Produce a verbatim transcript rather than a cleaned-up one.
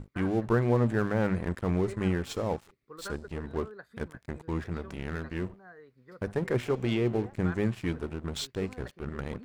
"You will bring one of your men and come with me yourself," said Gimblett at the conclusion of the interview. "I think I shall be able to convince you that a mistake has been made."